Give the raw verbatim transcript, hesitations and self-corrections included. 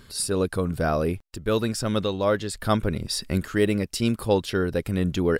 Silicon Valley to building some of the largest companies and creating a team culture that can endure